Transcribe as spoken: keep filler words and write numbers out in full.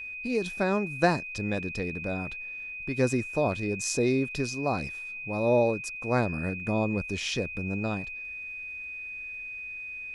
He had found that to meditate about, because he thought he had saved his life, while all its glamour had gone with the ship in the night.